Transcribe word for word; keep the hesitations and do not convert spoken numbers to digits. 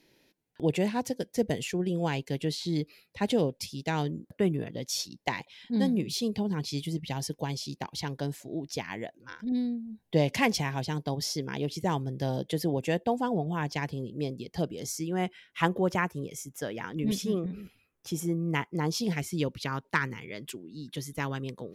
我觉得他这个这本书另外一个就是他就有提到对女人的期待、嗯、那女性通常其实就是比较是关系导向跟服务家人嘛，嗯，对，看起来好像都是嘛，尤其在我们的就是我觉得东方文化的家庭里面也特别是，因为韩国家庭也是这样，女性、嗯嗯嗯其实男男性还是有比较大男人主义，就是在外面工